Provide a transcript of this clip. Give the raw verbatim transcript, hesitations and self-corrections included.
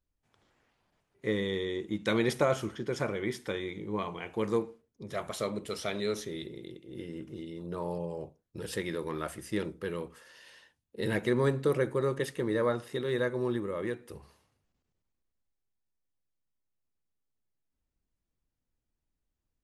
Eh, y también estaba suscrito a esa revista y bueno, me acuerdo, ya han pasado muchos años y, y- y no, no he seguido con la afición, pero en aquel momento recuerdo que es que miraba al cielo y era como un libro abierto.